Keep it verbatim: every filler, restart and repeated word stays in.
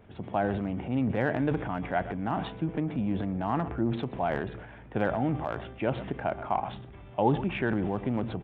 Suppliers maintaining their end of the contract and not stooping to using non-approved suppliers to their own parts just to cut costs. Always be sure to be working with suppliers